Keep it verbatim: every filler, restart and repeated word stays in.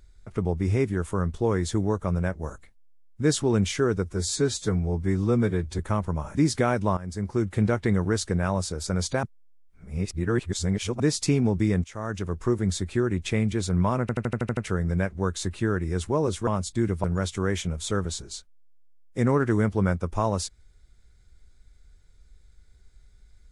acceptable behavior for employees who work on the network. This will ensure that the system will be limited to compromise. These guidelines include conducting a risk analysis and establishing. This team will be in charge of approving security changes and monitoring the network security as well as response due to and restoration of services. In order to implement the policy,